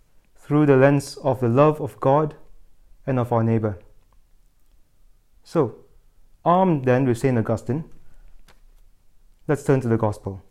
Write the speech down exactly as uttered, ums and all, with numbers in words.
through the lens of the love of God and of our neighbour. So, armed then with Saint Augustine, let's turn to the Gospel.